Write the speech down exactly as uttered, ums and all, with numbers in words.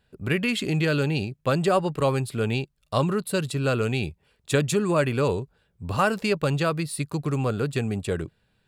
British ఇండియాలోని పంజాబు ప్రావిన్స్లోని అమృత్సర్ జిల్లాలోని ఛజుల్వాడిలో భారతీయ పంజాబీ సిక్కు కుటుంబంలో జన్మించాడు.